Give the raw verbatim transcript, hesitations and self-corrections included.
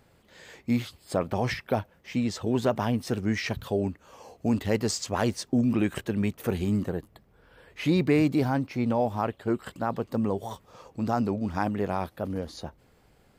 ist Zardoschka schieß Hosenbein zerwischen gekommen und hat ein zweites Unglück damit verhindert. Sie beide haben sie nachher gehockt neben dem Loch und haben unheimlich ragen müssen.